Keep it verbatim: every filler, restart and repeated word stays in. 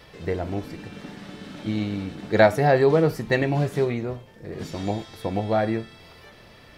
de la música. Y gracias a Dios, bueno, sí tenemos ese oído, eh, somos, somos varios.